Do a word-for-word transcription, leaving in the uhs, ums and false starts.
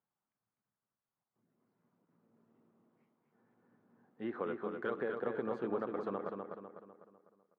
Híjole, Híjole creo, que, creo que no soy buena persona. persona, persona, persona, persona.